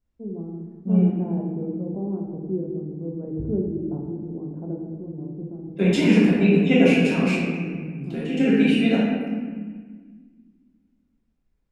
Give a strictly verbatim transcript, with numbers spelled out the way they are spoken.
是吗？那你在嗯，比如说官网投币的时候，你会不会特意把自己往他的工作描述上面对，这个是肯定的，这个是常识。嗯，对，这这是必须的。